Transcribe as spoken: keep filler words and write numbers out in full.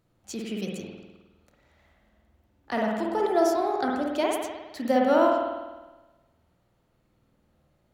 Tif Q V T. Alors pourquoi nous lançons un podcast ? Tout d'abord,